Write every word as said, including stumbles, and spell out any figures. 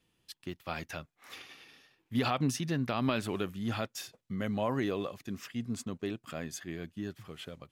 Es geht weiter. Wie haben Sie denn damals oder wie hat Memorial auf den Friedensnobelpreis reagiert, Frau Scherback?